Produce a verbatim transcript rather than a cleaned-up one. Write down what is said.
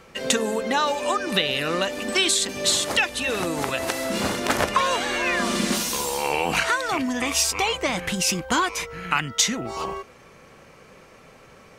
To now unveil this statue. Oh. How long will they stay there, P C Bot? Until